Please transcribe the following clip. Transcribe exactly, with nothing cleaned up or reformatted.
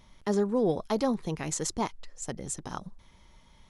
"As a rule, I don't think I suspect," said Isabel.